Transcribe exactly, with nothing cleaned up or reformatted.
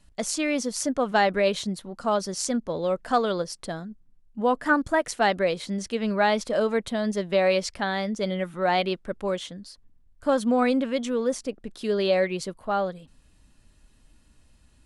A series of simple vibrations will cause a simple or colorless tone, while complex vibrations giving rise to overtones of various kinds and in a variety of proportions cause more individualistic peculiarities of quality.